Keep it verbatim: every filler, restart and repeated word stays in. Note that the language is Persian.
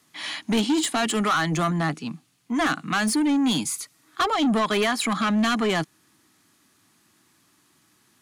به هیچ وجه اون رو انجام ندیم. نه، منظور این نیست. اما این واقعیت رو هم نباید